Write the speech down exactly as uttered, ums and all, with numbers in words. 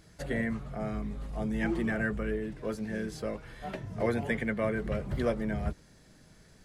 Game um, on the empty netter, but it wasn't his, so I wasn't thinking about it, but he let me know.